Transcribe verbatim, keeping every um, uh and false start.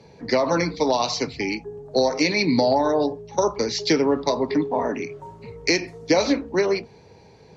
governing philosophy or any moral purpose to the Republican Party. It doesn't really